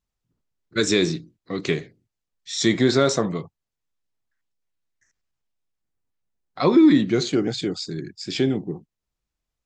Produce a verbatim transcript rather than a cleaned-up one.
Vas-y, vas-y. Ok. C'est que ça, ça me va. Ah oui, oui, bien sûr, bien sûr. C'est c'est chez nous, quoi.